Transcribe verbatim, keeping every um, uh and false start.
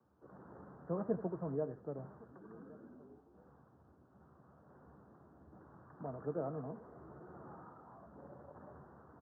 Se van a hacer pocas unidades, claro. Bueno, creo que gano, ¿no?